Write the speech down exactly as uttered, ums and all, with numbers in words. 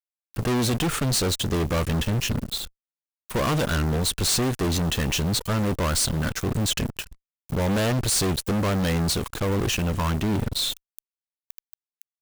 But there is a difference as to the above intentions. For other animals perceive these intentions only by some natural instinct, while man perceives them by means of coalition of ideas.